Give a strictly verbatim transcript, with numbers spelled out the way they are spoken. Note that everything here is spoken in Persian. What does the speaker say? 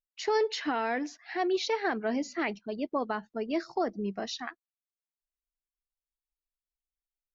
چون چارلز همیشه همراه سگ‌های باوفای خود میباشد.